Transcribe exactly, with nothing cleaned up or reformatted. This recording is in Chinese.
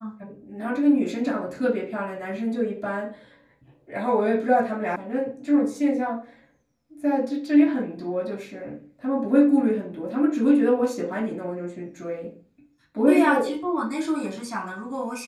然后这个女生长得特别漂亮，男生就一般，然后我也不知道他们俩，反正这种现象在这这里很多，就是他们不会顾虑很多，他们只会觉得我喜欢你，那我就去追，不会对呀、说其实我那时候也是想的，如果我喜